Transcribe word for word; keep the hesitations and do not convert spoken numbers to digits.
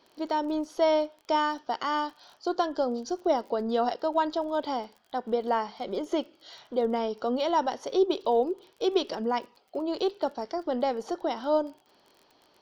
Vitamin C, K và A giúp tăng cường sức khỏe của nhiều hệ cơ quan trong cơ thể, đặc biệt là hệ miễn dịch. Điều này có nghĩa là bạn sẽ ít bị ốm, ít bị cảm lạnh, cũng như ít gặp phải các vấn đề về sức khỏe hơn.